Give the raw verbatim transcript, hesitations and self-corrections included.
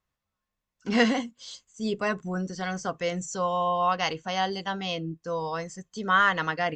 Sì, poi appunto, cioè non so, penso magari fai allenamento in settimana, magari